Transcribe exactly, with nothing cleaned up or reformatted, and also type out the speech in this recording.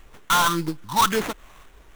and God is